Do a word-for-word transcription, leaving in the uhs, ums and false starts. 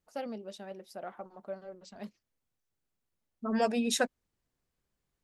اكتر من البشاميل بصراحة، المكرونة بالبشاميل. هما بيشط